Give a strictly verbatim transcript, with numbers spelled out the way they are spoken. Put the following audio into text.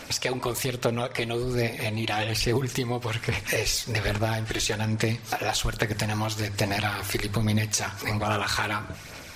Es que a un concierto no, que no dude en ir a ese último, porque es de verdad impresionante la suerte que tenemos de tener a Filippo Mineccia en Guadalajara.